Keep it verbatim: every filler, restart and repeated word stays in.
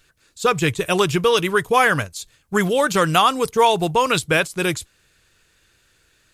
Subject to eligibility requirements. Rewards are non-withdrawable bonus bets that expire